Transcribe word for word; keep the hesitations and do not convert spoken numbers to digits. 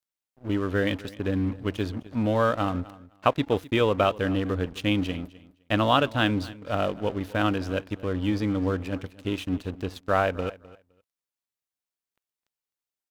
we were very interested in, which is more um, how people feel about their neighborhood changing. And a lot of times uh, what we found is that people are using the word gentrification to describe a,